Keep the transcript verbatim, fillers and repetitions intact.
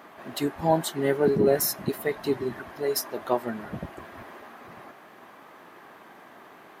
DuPont nevertheless effectively replaced the governor.